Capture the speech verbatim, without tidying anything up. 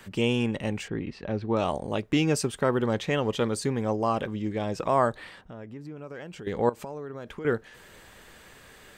gain entries as well. Like being a subscriber to my channel, which I'm assuming a lot of you guys are, uh, gives you another entry, or a follower to my Twitter